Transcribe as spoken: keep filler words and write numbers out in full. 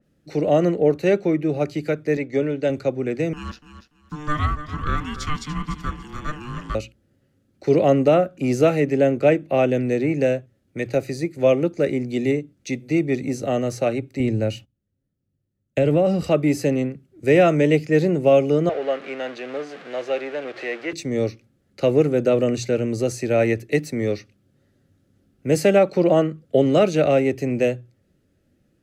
Kur'an'ın ortaya koyduğu hakikatleri gönülden kabul edemiyor. Bunlara Kur'an'ı çerçevede tatbik edemiyorlar. Kur'an'da izah edilen gayb alemleriyle metafizik varlıkla ilgili ciddi bir izana sahip değiller. Ervah-ı habisenin veya meleklerin varlığına olan inancımız nazariden öteye geçmiyor, tavır ve davranışlarımıza sirayet etmiyor. Mesela Kur'an onlarca ayetinde